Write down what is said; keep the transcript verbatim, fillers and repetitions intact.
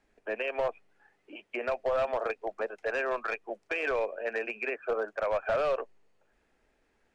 tenemos y que no podamos recuperar, tener un recupero en el ingreso del trabajador.